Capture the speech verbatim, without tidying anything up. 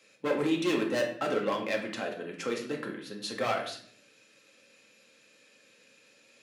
What would he do with that other long advertisement of choice liquors and cigars?